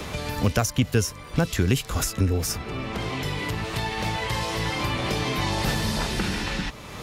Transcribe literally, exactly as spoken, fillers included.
Und das gibt es natürlich kostenlos.